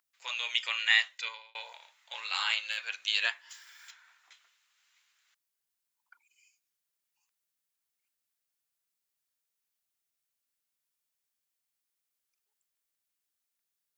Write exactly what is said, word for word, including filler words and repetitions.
quando mi connetto online, per dire.